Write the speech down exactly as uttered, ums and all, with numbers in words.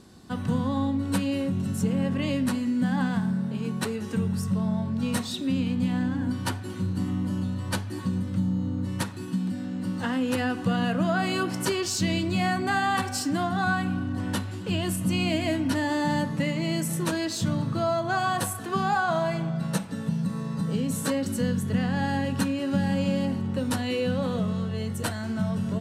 Помнит те времена, и ты вдруг вспомнишь меня. А я порою в тишине ночной из темноты слышу голос твой, и сердце вздрагивает мое, ведь оно